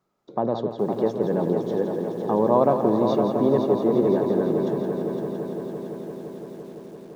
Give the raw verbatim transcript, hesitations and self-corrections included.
Spada sotto richiesta della voce. Aurora acquisisce infine poteri legati alla luce.